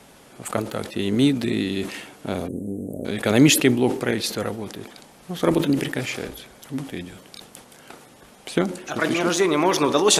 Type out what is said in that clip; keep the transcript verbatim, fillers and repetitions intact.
ВКонтакте, и МИД, и экономический блок правительства работает. Ну, работа не прекращается, работа идет. Все. А про день рождения можно? Удалось